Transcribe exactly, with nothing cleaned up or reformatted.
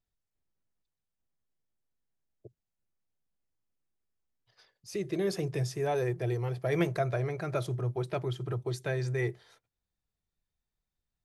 Sí, tienen esa intensidad de, de alemanes. Pero a mí me encanta, a mí me encanta su propuesta, porque su propuesta es de